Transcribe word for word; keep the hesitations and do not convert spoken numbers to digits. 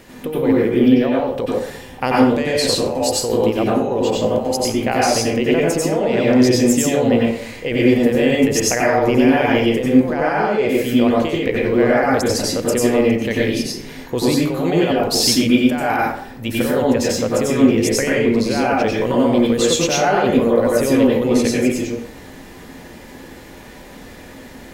dove nel duemilaotto hanno perso posto di lavoro, sono posti di cassa integrazione e un'esenzione evidentemente straordinaria e temporale fino a che perdurerà questa situazione di crisi, così come la possibilità di fronte a situazioni di estremo disagio economico e sociale in collaborazione con i servizi